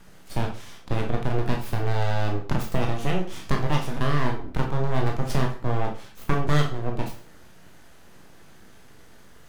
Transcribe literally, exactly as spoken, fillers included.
Це перемикатися на простий режим. Та, до речі, гра пропонує на початку стандартний вибір